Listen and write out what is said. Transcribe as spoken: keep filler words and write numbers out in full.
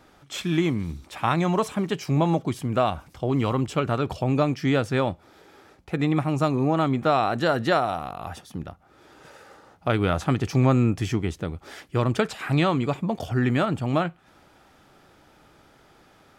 칠님, 장염으로 삼 일째 죽만 먹고 있습니다. 더운 여름철 다들 건강 주의하세요. 테디님 항상 응원합니다. 아자아자 하셨습니다. 아이고야, 삼 일째 죽만 드시고 계시다고요. 여름철 장염 이거 한번 걸리면 정말